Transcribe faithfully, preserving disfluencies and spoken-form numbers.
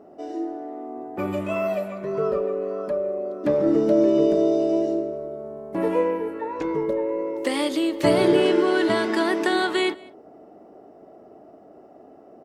पहली पहली